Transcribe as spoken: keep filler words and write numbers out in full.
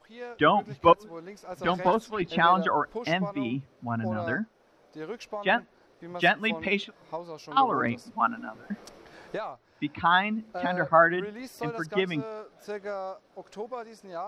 Don't, bo don't boastfully challenge or envy one another. Gent gently, patiently tolerate one another. Be kind, tender-hearted, and forgiving.